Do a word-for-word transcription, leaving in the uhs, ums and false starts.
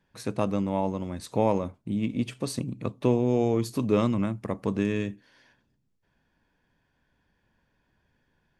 que você tá dando aula numa escola e, e, tipo assim, eu tô estudando, né, pra poder.